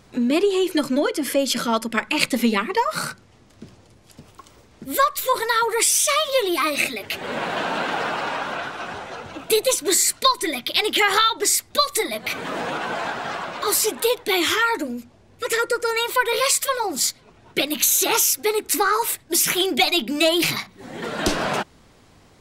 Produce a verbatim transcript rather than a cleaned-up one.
Maddie heeft nog nooit een feestje gehad op haar echte verjaardag. Wat voor een ouders zijn jullie eigenlijk? Dit is bespottelijk en ik herhaal bespottelijk. Als ze dit bij haar doen, wat houdt dat dan in voor de rest van ons? Ben ik zes? Ben ik twaalf? Misschien ben ik negen.